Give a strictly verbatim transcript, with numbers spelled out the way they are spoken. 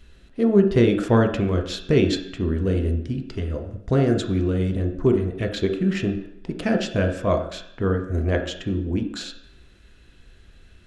It would take far too much space to relate in detail the plans we laid and put in execution to catch that fox during the next two weeks.